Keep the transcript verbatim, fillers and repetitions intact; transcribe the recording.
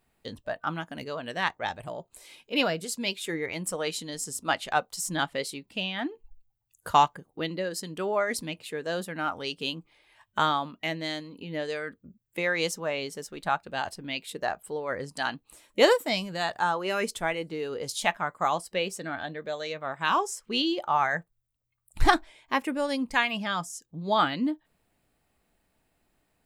but I'm not going to go into that rabbit hole. Anyway, just make sure your insulation is as much up to snuff as you can. Caulk windows and doors, make sure those are not leaking. Um, and then, you know, there are various ways, as we talked about, to make sure that floor is done. The other thing that uh, we always try to do is check our crawl space in our underbelly of our house. We are, after building tiny house one,